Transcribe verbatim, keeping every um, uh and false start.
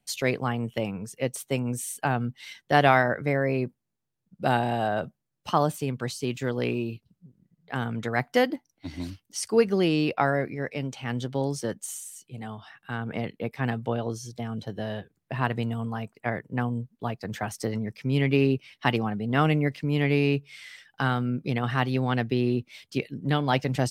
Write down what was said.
straight line things. It's things um, that are very uh, policy and procedurally um, directed. Mm-hmm. Squiggly are your intangibles. It's, you know, um, it, it kind of boils down to the how to be known, like, or known, liked, and trusted in your community. How do you want to be known in your community? Um, you know, how do you want to be do you, known, liked, and trusted